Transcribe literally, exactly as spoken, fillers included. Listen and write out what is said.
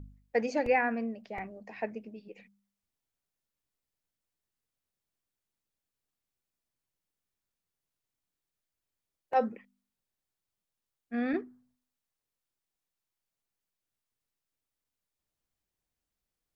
فدي شجاعة منك يعني وتحدي كبير. صبر. امم